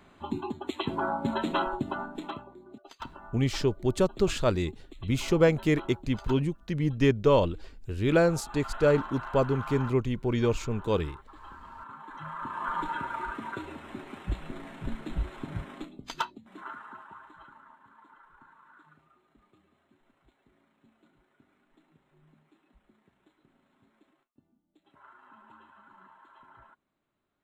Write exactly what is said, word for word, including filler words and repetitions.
উনিশশো পঁচাত্তর সালে বিশ্বব্যাংকের একটি প্রযুক্তিবিদদের দল রিলায়েন্স টেক্সটাইল উৎপাদন কেন্দ্রটি পরিদর্শন করে।